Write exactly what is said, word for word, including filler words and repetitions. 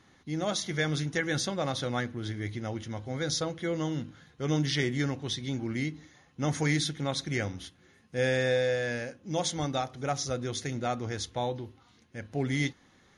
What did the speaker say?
E nós tivemos intervenção da Nacional, inclusive, aqui na última convenção, que eu não, eu não digeri, eu não consegui engolir. Não foi isso que nós criamos. É, nosso mandato, graças a Deus, tem dado respaldo é, político.